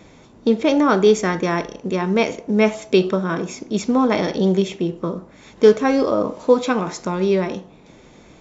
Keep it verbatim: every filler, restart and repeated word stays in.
in fact nowadays ah their their maths maths paper ha is is more like a english paper they will tell you a whole chunk of story right